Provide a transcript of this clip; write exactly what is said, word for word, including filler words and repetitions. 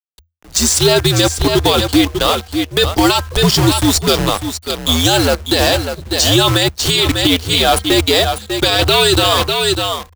जिसले भी मैं फुटबॉल खेडना मैं बड़ा खुश महसूस करना। इयां लगता है जियां मैं खेड खेडने आस्ते गै पैदा होए दा।